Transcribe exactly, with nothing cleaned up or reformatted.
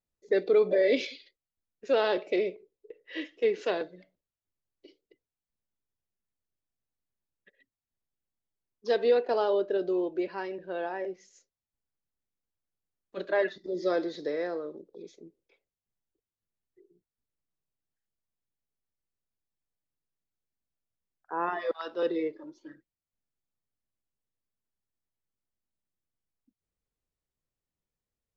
ser pro bem. Ah, quem, quem sabe? Já viu aquela outra do Behind Her Eyes? Por trás dos olhos dela, uma coisa assim. Ah, eu adorei aquela série.